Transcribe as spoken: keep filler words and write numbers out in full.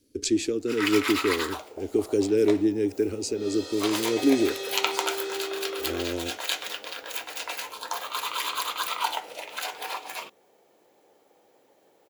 přišel ten exekutor, jako v každé rodině, která se nezodpovědně odližuje.